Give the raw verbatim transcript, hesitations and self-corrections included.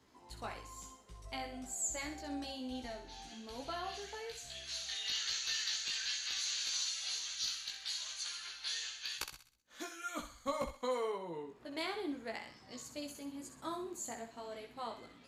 twice. And Santa may need a mobile device? Hello! The man in red is facing his own set of holiday problems.